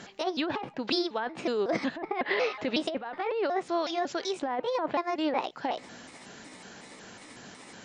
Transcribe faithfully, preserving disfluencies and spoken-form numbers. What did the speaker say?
then you have to be one too to be safe. But apparently you also you also is like I think your family like quite